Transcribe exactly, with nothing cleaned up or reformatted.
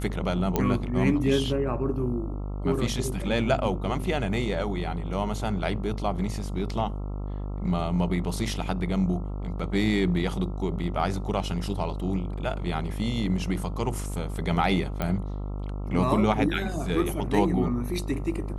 فكره بقى اللي انا بقول اه لك، اللي هو ابراهيم دياز مفيش ضيع برضو كوره مفيش كوره استغلال، لا وكمان في انانيه قوي، يعني اللي هو مثلا لعيب بيطلع فينيسيوس بيطلع ما ما بيبصيش لحد جنبه، امبابي بياخد الكو... بيبقى عايز الكرة عشان يشوط على طول، لا يعني في مش بيفكروا في في جماعية، فاهم؟ اللي ما هو كل هو واحد عايز كلها حلول يحط هو فرديه، ما الجون. ما فيش تكتيك انت